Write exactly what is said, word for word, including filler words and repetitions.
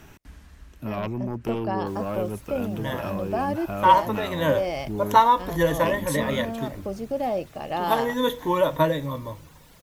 An automobile will arrive at the end of the alley and have Ah, apa nak kena? Pertama penjelasannya ada ayat tu. Hari ni mesti pula balik ngomong.